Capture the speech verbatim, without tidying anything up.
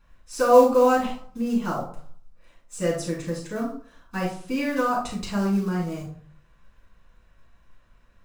So God me help, said Sir Tristram, I fear not to tell you my name.